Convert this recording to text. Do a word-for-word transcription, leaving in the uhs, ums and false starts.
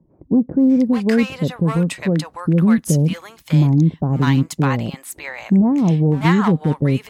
We created a, we road, created trip a road trip to work towards feeling fit, mind, body, mind, body and spirit. Now we'll now revisit, we'll revisit